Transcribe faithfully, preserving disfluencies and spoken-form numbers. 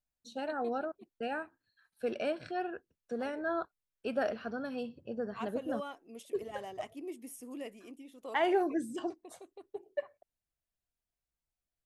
شارع ورا بتاع. في الاخر طلعنا، ايه ده الحضانه اهي، ايه ده ده احنا عارفه اللي بيتنا. هو مش، لا لا لا اكيد مش بالسهوله دي، انت مش ايوه متوقعه. بالظبط.